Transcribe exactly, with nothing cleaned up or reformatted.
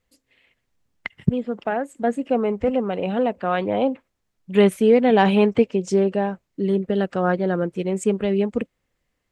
Mis papás básicamente le manejan la cabaña a él. Reciben a la gente que llega, limpian la cabaña, la mantienen siempre bien